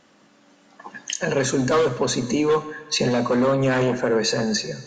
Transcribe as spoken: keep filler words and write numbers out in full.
El resultado es positivo si en la colonia hay efervescencia.